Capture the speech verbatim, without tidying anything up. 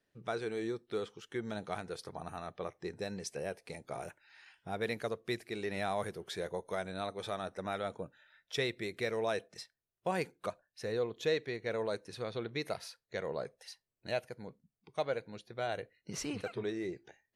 väsynyt juttu joskus kymmenen kaksitoista vanhana, pelattiin tennistä jätkien kanssa. Ja mä vedin kato pitkin linjaa ohituksia koko ajan, niin alkoi sanoa, että mä lyön kun J P Kerulaittis. Vaikka se ei ollut J P Kerulaittis, vaan se oli Vitas Kerulaittis. Ne jätkät, kaverit muisti väärin, niin siitä tuli J P.